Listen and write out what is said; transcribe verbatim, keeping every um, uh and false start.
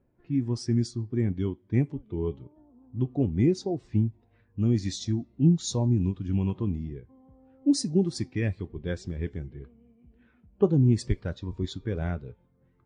que você me surpreendeu o tempo todo. Do começo ao fim, não existiu um só minuto de monotonia. Um segundo sequer que eu pudesse me arrepender. Toda a minha expectativa foi superada.